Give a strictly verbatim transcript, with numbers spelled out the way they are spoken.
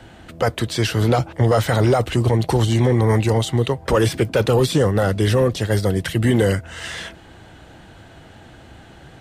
Pas toutes ces choses-là. On va faire la plus grande course du monde en endurance moto. Pour les spectateurs aussi, on a des gens qui restent dans les tribunes... Euh,